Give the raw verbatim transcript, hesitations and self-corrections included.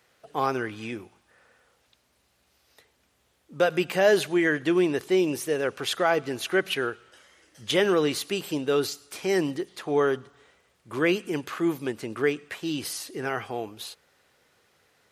honor you. But because we are doing the things that are prescribed in Scripture, generally speaking, those tend toward great improvement and great peace in our homes.